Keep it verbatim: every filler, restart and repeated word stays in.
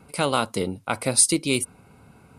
Caladin ac astudiaethau